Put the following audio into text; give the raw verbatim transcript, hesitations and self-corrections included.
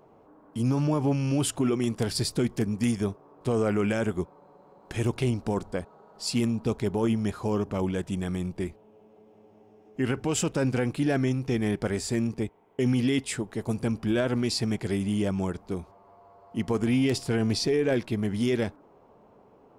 y no muevo un músculo mientras estoy tendido todo a lo largo. Pero ¿qué importa? Siento que voy mejor paulatinamente. Y reposo tan tranquilamente en el presente, en mi lecho, que a contemplarme se me creería muerto. Y podría estremecer al que me viera.